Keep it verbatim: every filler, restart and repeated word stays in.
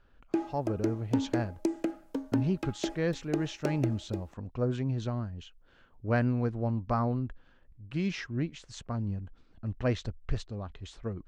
hovered over his head, and he could scarcely restrain himself from closing his eyes, when, with one bound, Guiche reached the Spaniard and placed a pistol at his throat.